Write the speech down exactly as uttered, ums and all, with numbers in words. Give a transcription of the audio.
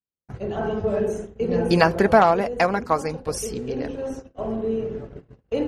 In altre parole, è una cosa impossibile.